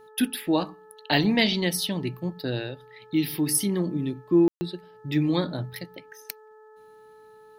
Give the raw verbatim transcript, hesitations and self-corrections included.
Toutefois, à l'imagination des conteurs, il faut sinon une cause, du moins un prétexte.